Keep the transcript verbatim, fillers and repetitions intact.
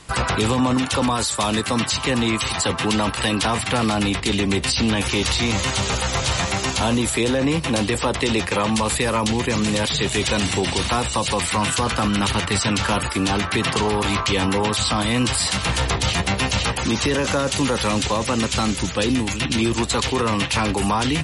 Efa manomboka mahazo vahana eto amintsika ny fitsaboana ampitaingavitra na ny telemedicine ankehitriny. Any ivelany nandefa telegrama fiarahamory amin'ny archevêque-ny Bogotà Papa François tamin'ny nahafatesan'ny kardinal Pedro Ribiano Sáenz. Niteraka tondra-dranogoavana tany Dubai no nirotsakora ny trango omaly